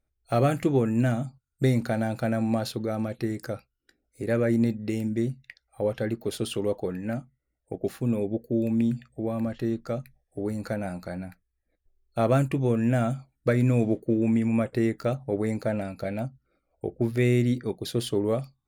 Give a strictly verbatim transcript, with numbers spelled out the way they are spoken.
Abantu bonna benkanankana mu maaso g'amateeka era balina eddembe awatali kusosolwa kwonna okufuna obukuumi obw'amateeka obwenkanankana. Abantu bonna balina obukuumi mu mateeka obwenkanankana okuva eri okusosolwa